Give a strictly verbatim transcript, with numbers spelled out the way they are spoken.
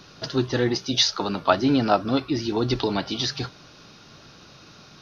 жертвой террористического нападения на одной из его дипломатических